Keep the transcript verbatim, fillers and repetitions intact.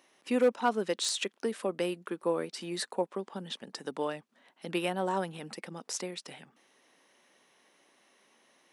Fyodor Pavlovitch strictly forbade Grigori to use corporal punishment to the boy, and began allowing him to come upstairs to him.